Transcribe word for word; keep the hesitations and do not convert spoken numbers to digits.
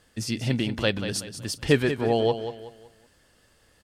is him being played in this this pivot role.